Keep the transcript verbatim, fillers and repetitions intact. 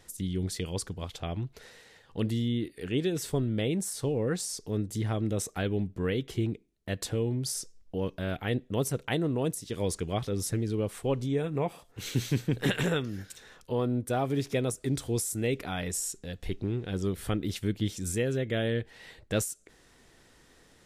die Jungs hier rausgebracht haben. Und die Rede ist von Main Source und die haben das Album Breaking Atoms äh, neunzehnhunderteinundneunzig rausgebracht, also Sammy sogar vor dir noch. Und da würde ich gerne das Intro Snake Eyes äh, picken, also fand ich wirklich sehr, sehr geil. Das